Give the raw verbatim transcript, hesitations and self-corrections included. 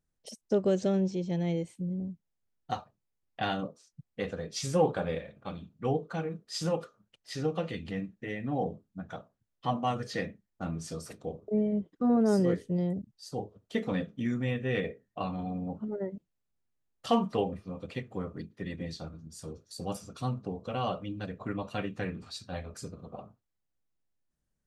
ちょっとご存知じゃないですね。あ、あの、えっとね、静岡で、あの、ローカル、静岡、静岡県限定の、なんか、ハンバーグチェーンなんですよ、そこ。えー、そうなんすごい、ですね。そう、結構ね、有名で、あの、はい。関東の人だと結構よく行ってるイメージあるんですよ。そう、わざわざ関東からみんなで車借りたりとかして大学生とかが。